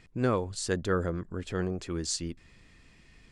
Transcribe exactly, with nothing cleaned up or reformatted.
"No," said Durham, returning to his seat.